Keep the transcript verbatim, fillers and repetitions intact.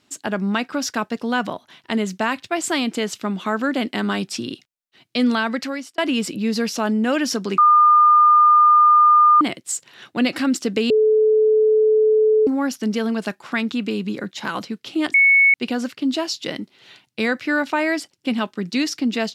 at a microscopic level and is backed by scientists from Harvard and M I T. In laboratory studies, users saw noticeably minutes. When it comes to baby, worse than dealing with a cranky baby or child who can't because of congestion. Air purifiers can help reduce congestion